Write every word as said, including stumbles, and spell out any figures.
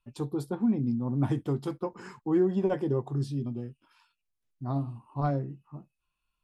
ちょっとした船に乗らないと、ちょっと泳ぎだけでは苦しいので、あ、はい。